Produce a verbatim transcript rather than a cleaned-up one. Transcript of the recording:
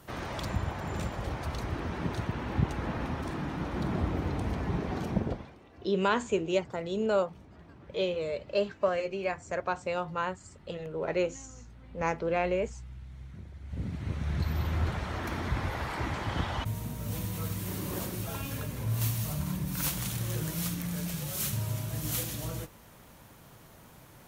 Y más si el día está lindo, eh, es poder ir a hacer paseos más en lugares naturales.